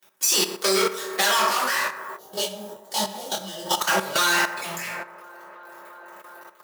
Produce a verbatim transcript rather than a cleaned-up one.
ฉีดปื๊บแล้วเราก็แบบเล่นกันพูดกับมันบอกเขาหรือว่ายังค่ะ